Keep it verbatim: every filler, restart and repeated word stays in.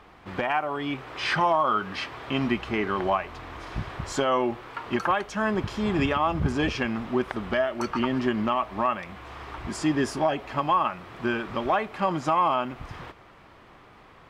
battery charge indicator light. So if I turn the key to the on position with the bat with the engine not running, you see this light come on. The, the light comes on